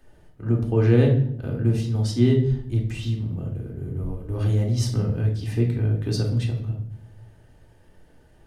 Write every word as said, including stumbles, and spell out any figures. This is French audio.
le projet, euh, le financier, et puis bon, bah, le, le, le réalisme euh, qui fait que, que ça fonctionne, quoi.